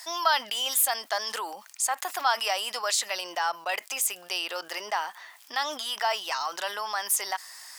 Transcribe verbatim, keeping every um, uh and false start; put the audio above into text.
ತುಂಬಾ ಡೀಲ್ಸ್ ಅಂತಂದ್ರೂ ಸತತವಾಗಿ ಐದು ವರ್ಷಗಳಿಂದ ಬಡ್ತಿ ಸಿಗದೆ ಇರೋದ್ರಿಂದ ನಂಗೀಗ ಯಾವ್ದ್ರಲ್ಲೂ ಮನ್ಸಿಲ್ಲ.